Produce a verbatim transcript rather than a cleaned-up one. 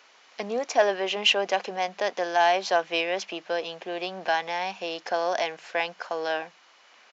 A new television show documented the lives of various people, including Bani Haykal and Frank Collyer.